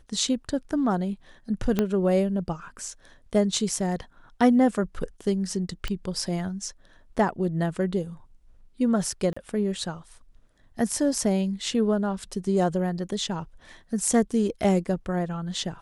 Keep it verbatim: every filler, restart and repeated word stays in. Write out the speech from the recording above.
The sheep took the money and put it away in a box. Then she said, "I never put things into people's hands. That would never do. You must get it for yourself." And so saying, she went off to the other end of the shop and set the egg upright on a shelf.